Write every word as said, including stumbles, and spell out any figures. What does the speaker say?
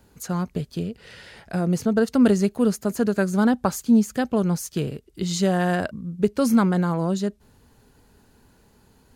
celá pěti. My jsme byli v tom riziku dostat se do takzvané pasti nízké plodnosti, že by to znamenalo, že